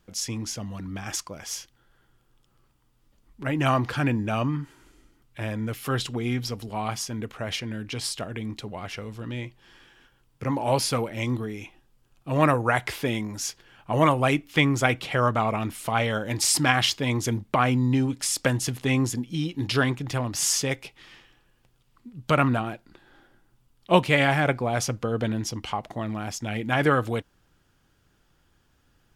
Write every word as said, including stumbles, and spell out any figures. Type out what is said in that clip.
seeing someone maskless. Right now I'm kind of numb, and the first waves of loss and depression are just starting to wash over me. But I'm also angry. I want to wreck things. I want to light things I care about on fire and smash things and buy new expensive things and eat and drink until I'm sick. But I'm not. Okay, I had a glass of bourbon and some popcorn last night, neither of which